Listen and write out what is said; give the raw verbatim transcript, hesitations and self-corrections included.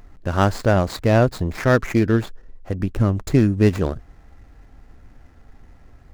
The hostile scouts and sharpshooters had become too vigilant.